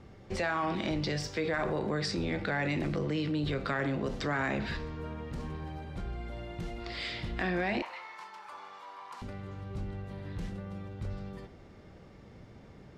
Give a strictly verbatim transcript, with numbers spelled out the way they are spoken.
Down and just figure out what works in your garden, and believe me, your garden will thrive. All right.